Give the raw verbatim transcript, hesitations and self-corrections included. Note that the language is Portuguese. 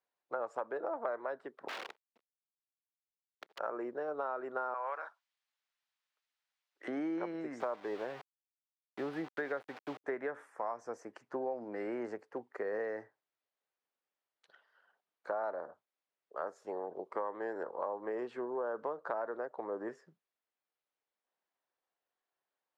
Não, saber não vai, mas tipo... Ali, né? Na, ali na hora... E... Tem que saber, né? E os empregos assim que tu teria fácil, assim, que tu almeja, que tu quer? Cara, assim, o que eu almejo, almejo é bancário, né? Como eu disse.